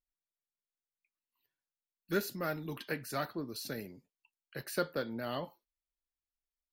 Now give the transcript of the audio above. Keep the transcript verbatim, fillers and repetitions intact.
This man looked exactly the same, except that now